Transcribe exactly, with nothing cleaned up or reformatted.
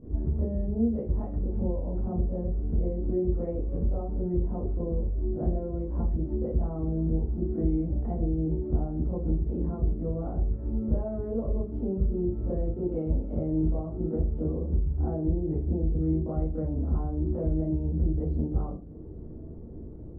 The music tech support on campus is really great. The staff are really helpful and they're always happy to sit down and walk you through any um, problems that you have with your work. There are a lot of opportunities for gigging in Bath and Bristol. Um, the music scenes are really vibrant and there are many musicians out